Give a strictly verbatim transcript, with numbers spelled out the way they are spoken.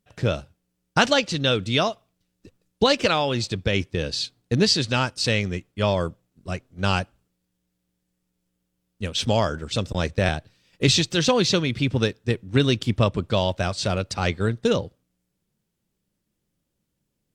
I'd like to know, do y'all, Blake and I always debate this, and this is not saying that y'all are like not, you know, smart or something like that. It's just there's always so many people that, that really keep up with golf outside of Tiger and Phil.